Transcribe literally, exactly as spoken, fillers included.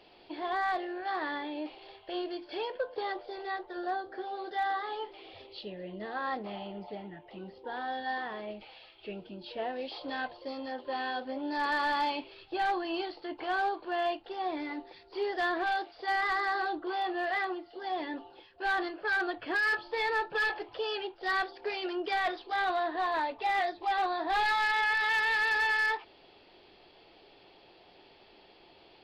You had a ride. Baby table dancing at the local dive, cheering our names in the pink spotlight, drinking cherry schnapps in the velvet night. Yo, we used to go breaking to the hotel, glimmer and we swim, running from the cops in a black bikini top, screaming, get us while we're high, get us while we're high.